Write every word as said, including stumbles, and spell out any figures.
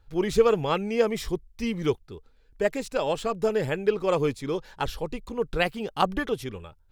পরিষেবার মান নিয়ে আমি সত্যিই বিরক্ত। প্যাকেজটা অসাবধানে হ্যান্ডেল করা হয়েছিল আর সঠিক কোনও ট্র্যাকিং আপডেটও ছিল না।